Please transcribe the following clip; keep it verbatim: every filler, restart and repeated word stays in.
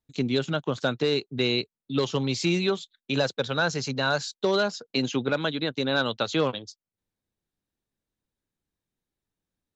Quindío es una constante de los homicidios y las personas asesinadas, todas en su gran mayoría tienen anotaciones.